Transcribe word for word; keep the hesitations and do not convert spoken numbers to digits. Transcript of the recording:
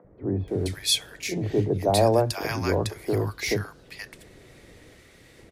to research, to research into the into dialect, the dialect of Yorkshire, of Yorkshire Pit